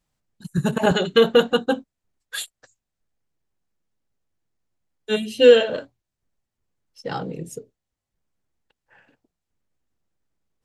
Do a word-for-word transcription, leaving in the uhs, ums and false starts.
没事，小女子。